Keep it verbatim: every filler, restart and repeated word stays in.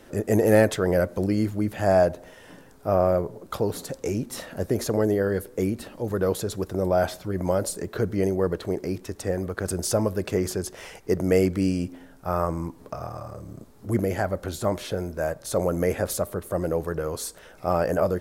In, in answering it, I believe we've had uh, close to eight, I think somewhere in the area of eight overdoses within the last three months. It could be anywhere between eight to ten, because in some of the cases, it may be, um, um, we may have a presumption that someone may have suffered from an overdose. Uh, in other